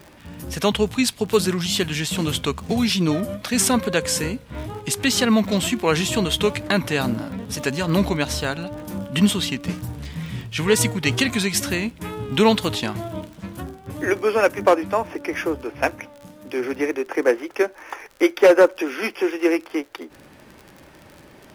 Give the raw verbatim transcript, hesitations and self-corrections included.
Cette entreprise propose des logiciels de gestion de stock originaux, très simples d'accès et spécialement conçus pour la gestion de stock interne, c'est-à-dire non commerciale, d'une société. Je vous laisse écouter quelques extraits de l'entretien. Le besoin la plupart du temps, c'est quelque chose de simple, de, je dirais, de très basique, et qui adapte juste, je dirais, qui, qui,